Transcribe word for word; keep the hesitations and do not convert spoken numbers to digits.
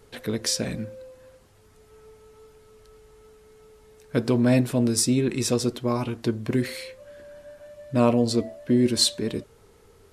werkelijk zijn. Het domein van de ziel is als het ware de brug naar onze pure spirit.